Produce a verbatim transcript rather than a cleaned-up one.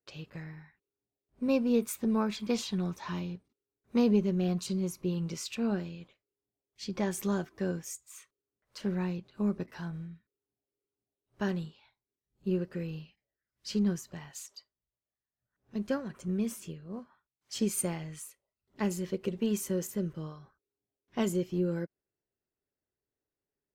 taker. Maybe it's the more traditional type. Maybe the mansion is being destroyed. She does love ghosts, to write or become. Bunny, you agree. She knows best. I don't want to miss you, she says, as if it could be so simple, as if you are